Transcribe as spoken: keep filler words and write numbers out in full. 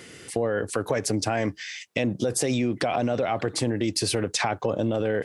for, for quite some time. And let's say you got another opportunity to sort of tackle another